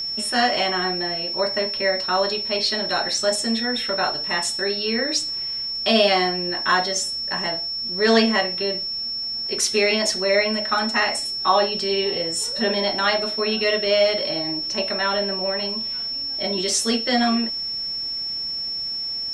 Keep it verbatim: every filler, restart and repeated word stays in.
Lisa, and I'm an orthokeratology patient of Doctor Schlesinger's for about the past three years. And I just, I have really had a good experience wearing the contacts. All you do is put them in at night before you go to bed and take them out in the morning, and you just sleep in them.